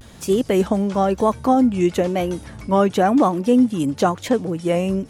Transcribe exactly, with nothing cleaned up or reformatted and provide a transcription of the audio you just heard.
指被控外國干預罪名，外長黃英賢作出回應。